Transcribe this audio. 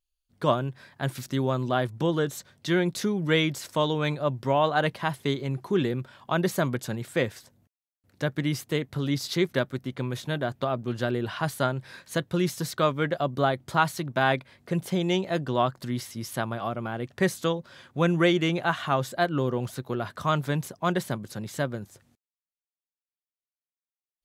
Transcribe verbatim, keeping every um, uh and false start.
gun and fifty-one live bullets during two raids following a brawl at a cafe in Kulim on December twenty-fifth. Deputy State Police Chief Deputy Commissioner Dato Abdul Jalil Hassan said police discovered a black plastic bag containing a Glock three C semi-automatic pistol when raiding a house at Lorong Sekolah Convent on December twenty-seventh.